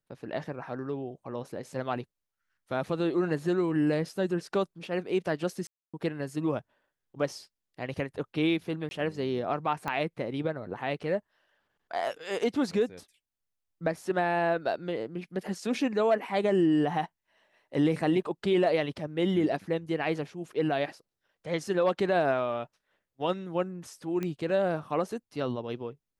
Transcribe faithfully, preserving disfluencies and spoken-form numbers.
ففي الاخر راح قالوا له خلاص لا السلام عليكم. ففضلوا يقولوا نزلوا السنايدر سكوت مش عارف ايه بتاع جاستس وكده نزلوها وبس. يعني كانت اوكي فيلم مش عارف زي اربع ساعات تقريبا ولا حاجه كده. آه، it was يا good. ساتر. بس ما ما م- مش ما تحسوش اللي هو الحاجه اللي, اللي يخليك اوكي لا يعني كمل لي الافلام دي انا عايز اشوف ايه اللي هيحصل. تحس اللي هو كده one one story كده خلصت يلا باي باي.